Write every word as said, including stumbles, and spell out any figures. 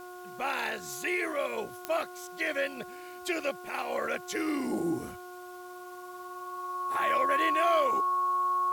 by zero fucks given to the power of two. I already know